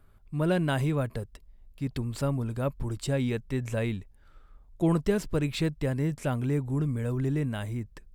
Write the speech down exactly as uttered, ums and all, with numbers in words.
मला नाही वाटत की तुमचा मुलगा पुढच्या इयत्तेत जाईल. कोणत्याच परीक्षेत त्याने चांगले गुण मिळवलेले नाहीत.